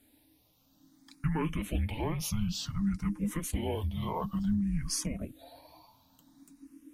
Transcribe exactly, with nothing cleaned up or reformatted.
Im Alter von dreißig wird er Professor an der Akademie Soro.